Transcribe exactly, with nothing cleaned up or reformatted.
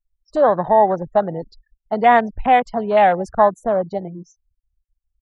Still, the hall was effeminate, and Anne's père Tellier was called Sarah Jennings.